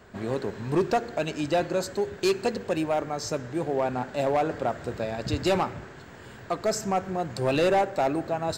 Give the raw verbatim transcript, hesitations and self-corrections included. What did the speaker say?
હતો। મૃતક અને ઈજાગ્રસ્તો એક જ પરિવારના સભ્યો હોવાના અહેવાલ પ્રાપ્ત થયા છે, જેમાં અકસ્માતમાં ધોલેરા તાલુકાના